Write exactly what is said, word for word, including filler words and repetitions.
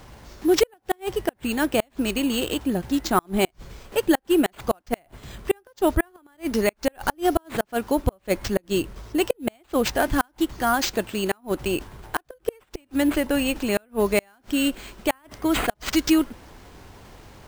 मुझे लगता है कि कटरीना कैफ मेरे लिए एक लकी चार्म है, एक लकी मैस्कॉट है। प्रियंका चोपड़ा हमारे डायरेक्टर अली अब्बास जफर को परफेक्ट लगी, लेकिन मैं सोचता था कि काश कटरीना होती। अतुल के स्टेटमेंट से तो ये क्लियर हो गया कि कैट को सब्स्टिट्यूट